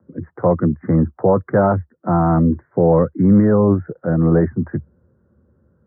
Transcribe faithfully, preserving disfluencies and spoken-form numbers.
it's Talking Change Podcast, and for emails in relation to